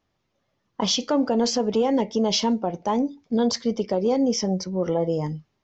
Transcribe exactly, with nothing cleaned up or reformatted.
Així com que no sabrien a quin eixam pertany, no ens criticarien ni se'ns burlarien.